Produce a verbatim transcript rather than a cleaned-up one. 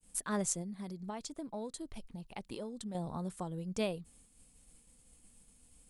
Allison had invited them all to a picnic at the old mill on the following day.